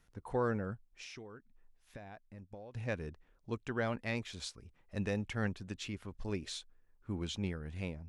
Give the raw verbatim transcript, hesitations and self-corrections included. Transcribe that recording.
The coroner, short, fat, and bald-headed, looked around anxiously and then turned to the chief of police, who was near at hand.